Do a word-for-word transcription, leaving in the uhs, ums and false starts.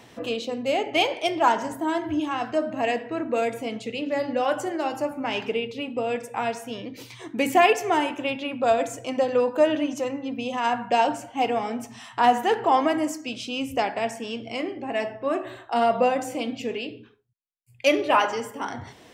location there. Then in Rajasthan we have the Bharatpur Bird Sanctuary, where lots and lots of migratory birds are seen. Besides migratory birds, in the local region we have ducks, herons as the common species that are seen in Bharatpur uh, Bird Sanctuary in Rajasthan.